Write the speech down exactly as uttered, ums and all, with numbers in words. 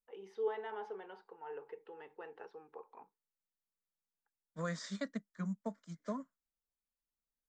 Y suena más o menos como a lo que tú me cuentas un poco. Pues fíjate que un poquito,